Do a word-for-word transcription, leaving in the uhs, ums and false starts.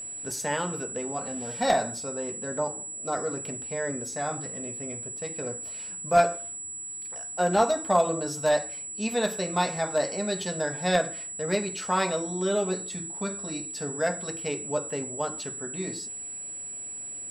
the sound that they want in their head, so they, they're don't, not really comparing the sound to anything in particular. But another problem is that even if they might have that image in their head, they're maybe trying a little bit too quickly to replicate what they want to produce.